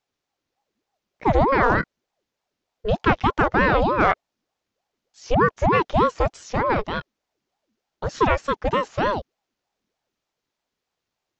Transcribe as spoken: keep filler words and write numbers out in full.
来るのは見かけた場合は下妻警察署までお知らせください。